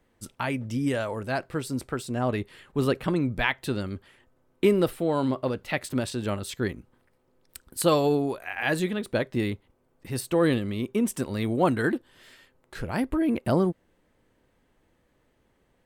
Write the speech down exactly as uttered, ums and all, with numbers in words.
idea or that person's personality was like coming back to them in the form of a text message on a screen. So, as you can expect, the historian in me instantly wondered, could I bring Ellen